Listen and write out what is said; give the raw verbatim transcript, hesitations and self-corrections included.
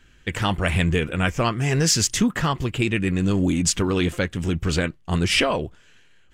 to comprehend it. And I thought, man, this is too complicated and in the weeds to really effectively present on the show.